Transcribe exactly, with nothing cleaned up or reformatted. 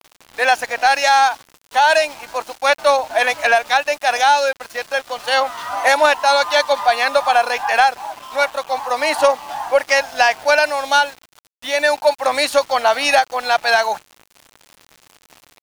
de la secretaria Karen y por supuesto el, el alcalde encargado y el presidente del consejo, hemos estado aquí acompañando para reiterar nuestro compromiso, porque la escuela normal tiene un compromiso con la vida, con la pedagogía.